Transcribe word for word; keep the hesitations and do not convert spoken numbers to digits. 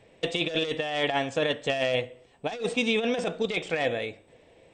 अच्छी कर लेता है, डांसर अच्छा है भाई, उसके जीवन में सब कुछ एक्स्ट्रा है भाई।